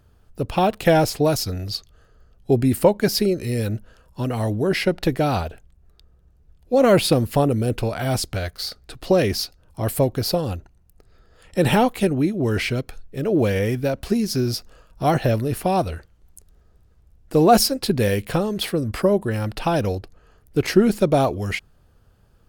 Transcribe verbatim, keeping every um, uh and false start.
The podcast lessons will be focusing in on our worship to God. What are some fundamental aspects to place our focus on? And how can we worship in a way that pleases our Heavenly Father? The lesson today comes from the program titled The Truth About Worship.